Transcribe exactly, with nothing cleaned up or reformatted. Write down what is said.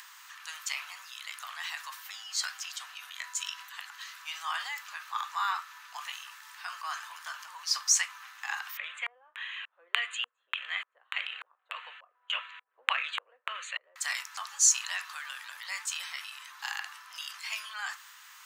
對鄭欣宜嚟講咧係一個非常之重要嘅日子，係啦。原來咧佢媽媽，我哋香港人好多人都好熟悉誒肥姐啦，佢咧之前咧就係畫咗個遺囑，個遺囑咧嗰度寫咧就係當時咧佢女女咧只係誒年輕啦，